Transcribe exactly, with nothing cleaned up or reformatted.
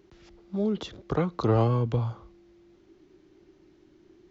мультик про краба